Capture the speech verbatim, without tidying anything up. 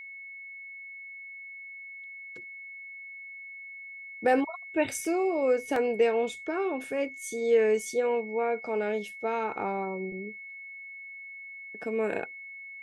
Bah moi, perso, ça me dérange pas en fait si, euh, si on voit qu'on n'arrive pas à, comment,